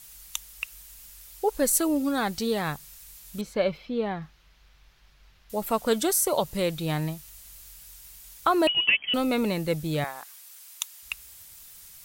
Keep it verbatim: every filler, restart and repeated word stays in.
Wopese wo hunu ade a bisa afie a wofa kwadwo se opa aduane ama no memene da bia